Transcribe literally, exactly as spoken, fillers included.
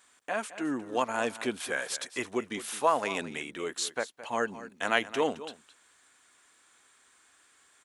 After what I've confessed, it would be folly in me to expect pardon, and I don't.